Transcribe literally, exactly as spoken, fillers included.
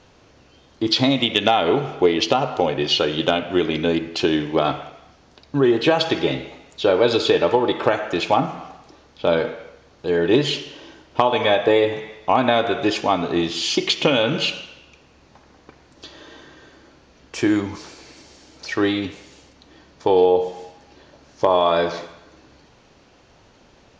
it's handy to know where your start point is so you don't really need to uh, readjust again. So as I said, I've already cracked this one. So there it is. Holding that there, I know that this one is six turns. Two, three, four, five,